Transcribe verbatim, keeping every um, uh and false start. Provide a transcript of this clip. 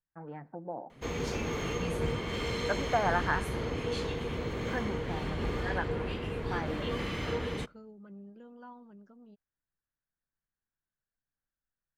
ทางเรียนเขาบอกแล้วพี่แต่ล่ะคะเพื่อนมีแฟนแล้วแบบไปคือมันเรื่องเล่ามันก็มี